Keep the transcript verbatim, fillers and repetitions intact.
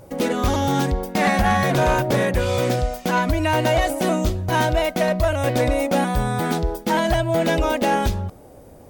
Iron era go pedo amina na Yesu amete polo teniba alamuna ngoda